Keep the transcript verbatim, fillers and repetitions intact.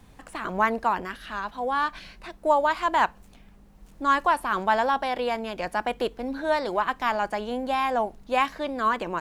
สักสามวันก่อนนะคะเพราะว่าถ้ากลัวว่าถ้าแบบน้อยกว่าสามวันแล้วเราไปเรียนเนี่ยเดี๋ยวจะไปติดเพื่อนๆหรือว่าอาการเราจะยิ่งแย่ลงแย่ขึ้นเนาะเดี๋ยวหมอ